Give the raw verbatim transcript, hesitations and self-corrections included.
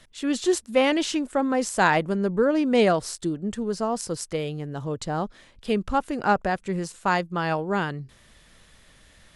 She was just vanishing from my side when the burly male student, who was also staying in the hotel, came puffing up after his five-mile run.